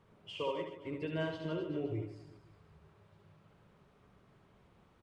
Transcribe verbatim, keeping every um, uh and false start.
Show it international movies.